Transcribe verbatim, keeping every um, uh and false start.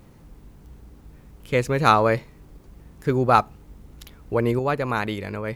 เคสไม่เช้าเว้ยคือกูแบบวันนี้กูว่าจะมาดีแล้วนะเว้ย